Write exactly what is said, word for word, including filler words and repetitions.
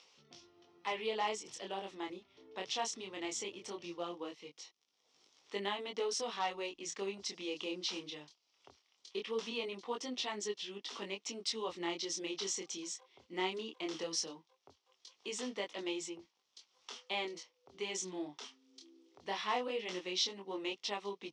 I realize it's a lot of money, but trust me when I say it'll be well worth it. The Naimedoso Highway is going to be a game changer. It will be an important transit route connecting two of Niger's major cities, Niamey and Dosso. Isn't that amazing? And there's more. The highway renovation will make travel between